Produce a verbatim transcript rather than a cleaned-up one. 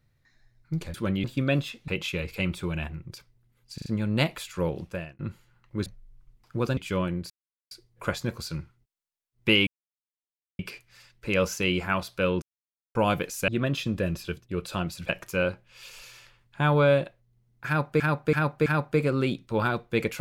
Okay. So when you, you mentioned H C A came to an end, so in your next role then was, well then you joined Crest Nicholson. Big P L C, house build, private sector. You mentioned then sort of your time sort of sector. How uh, how big how big how big how big a leap or how big a